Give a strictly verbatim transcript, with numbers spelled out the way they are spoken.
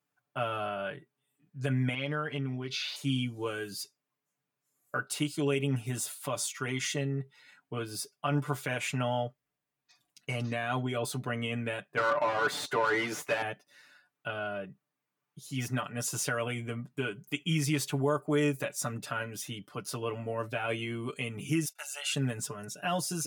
uh, the manner in which he was articulating his frustration was unprofessional. And now we also bring in that there are stories that uh, he's not necessarily the, the, the easiest to work with, that sometimes he puts a little more value in his position than someone else's.